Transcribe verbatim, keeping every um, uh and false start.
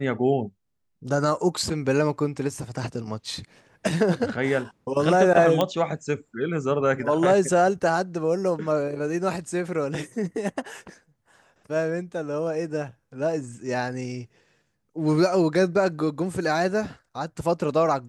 يا جون. ده انا اقسم بالله ما كنت لسه فتحت الماتش. تخيل تخيل والله تفتح ده. الماتش واحد صفر، ايه الهزار ده يا جدعان؟ والله سألت حد بقول له هما بادئين واحد صفر ولا إيه؟ فاهم انت اللي هو ايه ده، لا إز- يعني. ولا- وجت بقى الج- الجون في الإعادة. قعدت فترة ادور على